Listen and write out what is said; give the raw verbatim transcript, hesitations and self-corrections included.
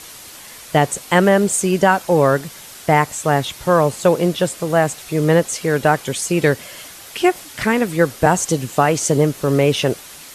That's mmc.org backslash pearl. So in just the last few minutes here, Doctor Cedar, give kind of your best advice and information